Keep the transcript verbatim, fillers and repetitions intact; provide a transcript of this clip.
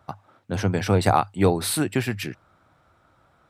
啊。那顺便说一下啊，有四就是指